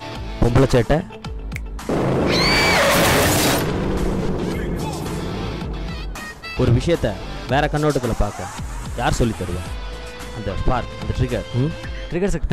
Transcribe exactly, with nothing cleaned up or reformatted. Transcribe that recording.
பொம்பளை சேட்டை ஒரு விஷயத்த வேற கண்ணோட்டத்தில் பார்க்க யார் சொல்லி தருவா? அந்த ஸ்பார்க், அந்த ட்ரிகர் ட்ரிகர்